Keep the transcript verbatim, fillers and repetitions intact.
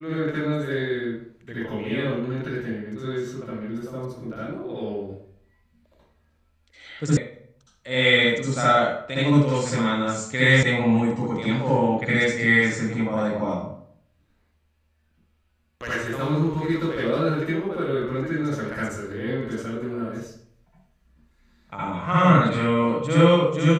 en temas de, de comida o algún entretenimiento de eso también lo estamos juntando o... Pues, eh, tú sabes, tengo dos semanas. ¿Crees que tengo muy poco tiempo o crees que es el tiempo adecuado? Pues estamos un poquito pegados al tiempo, pero de pronto nos alcanza. Debe empezar de una vez. Ajá, yo, yo, yo